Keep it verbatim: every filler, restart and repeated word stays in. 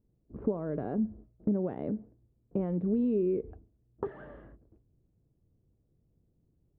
Florida in a way. And we